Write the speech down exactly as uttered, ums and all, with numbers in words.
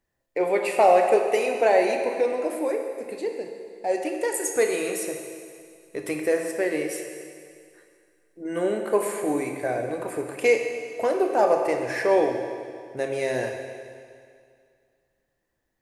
Eu vou te falar que eu tenho pra ir porque eu nunca fui, tu acredita? Aí eu tenho que ter essa experiência. Eu tenho que ter essa experiência. Nunca fui, cara, nunca fui. Porque quando eu tava tendo show na minha